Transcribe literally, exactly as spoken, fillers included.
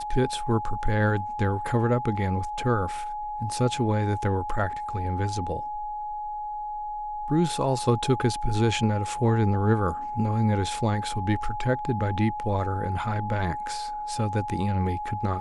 pits were prepared, they were covered up again with turf in such a way that they were practically invisible. Bruce also took his position at a ford in the river, knowing that his flanks would be protected by deep water and high banks so that the enemy could not